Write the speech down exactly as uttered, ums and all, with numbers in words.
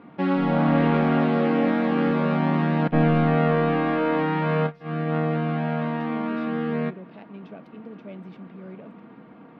Pattern interrupt into the transition period of